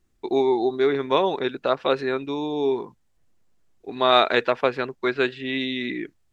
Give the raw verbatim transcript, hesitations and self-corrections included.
O, o meu irmão, ele tá fazendo uma, ele tá fazendo coisa de